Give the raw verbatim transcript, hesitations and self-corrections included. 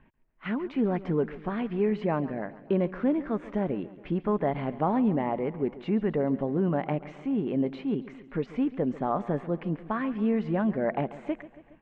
How would you like to look five years younger? In a clinical study, people that had volume added with Juvederm Voluma X C in the cheeks perceived themselves as looking five years younger at six